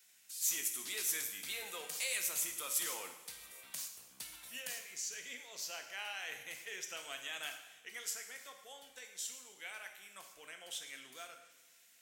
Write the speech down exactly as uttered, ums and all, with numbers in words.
Si estuvieses viviendo esa situación. Bien, y seguimos acá esta mañana en el segmento Ponte en su lugar. Aquí nos ponemos en el lugar